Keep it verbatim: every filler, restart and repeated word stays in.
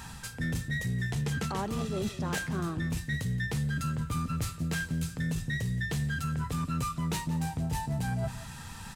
audiolink dot com.